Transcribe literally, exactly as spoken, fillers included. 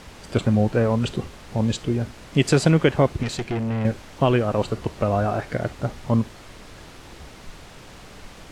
jos ne muut ei onnistu. onnistu. Ja itse asiassa Nugget Hopkinsikin niin aliarvostettu pelaaja ehkä, että on